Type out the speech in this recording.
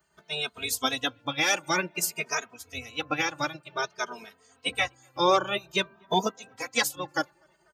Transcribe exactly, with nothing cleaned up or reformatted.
ये पुलिस वाले जब बगैर वारंट किसी के घर घुसते हैं, ये बगैर वारंट की बात कर रहा हूँ मैं, ठीक है। और ये बहुत ही घटिया सलूक कर